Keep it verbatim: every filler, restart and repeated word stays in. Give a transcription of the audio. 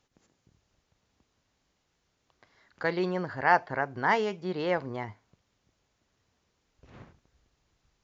Калининград — родная деревня.